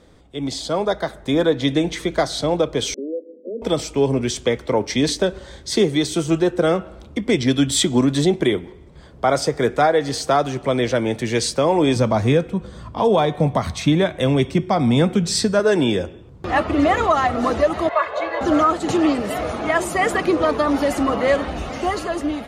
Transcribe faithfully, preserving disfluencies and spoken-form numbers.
Emissão da carteira de identificação da pessoa com transtorno do espectro autista, serviços do Detran e pedido de seguro-desemprego. Para a secretária de Estado de Planejamento e Gestão, Luísa Barreto, a U A I Compartilha é um equipamento de cidadania. É a primeira U A I no modelo Compartilha do norte de Minas e a sexta que implantamos esse modelo desde dois mil e vinte.